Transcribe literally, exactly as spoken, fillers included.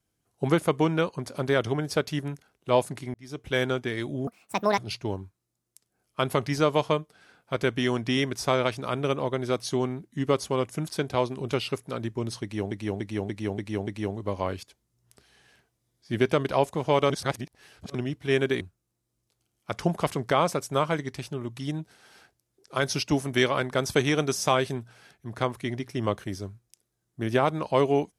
Umweltverbunde und Anti-Atom-Initiativen laufen gegen diese Pläne der E U seit Monaten Sturm. Anfang dieser Woche hat der B U N D mit zahlreichen anderen Organisationen über zweihundertfünfzehntausend Unterschriften an die Bundesregierung Regierung, Regierung, Regierung, Regierung, Regierung überreicht. Sie wird damit aufgefordert, die Autonomiepläne der E U. Atomkraft und Gas als nachhaltige Technologien einzustufen, wäre ein ganz verheerendes Zeichen im Kampf gegen die Klimakrise. Milliarden Euro